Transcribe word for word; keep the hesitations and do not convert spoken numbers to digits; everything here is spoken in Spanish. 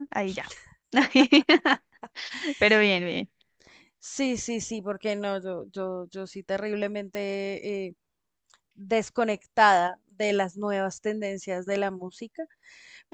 Ahí ya. Pero bien, bien. Sí, sí, sí, porque no, yo, yo, yo sí terriblemente eh, desconectada de las nuevas tendencias de la música.